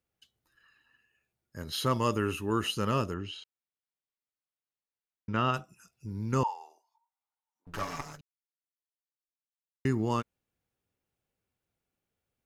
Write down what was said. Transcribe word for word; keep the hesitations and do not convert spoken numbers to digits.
and some others worse than others, not know God. We want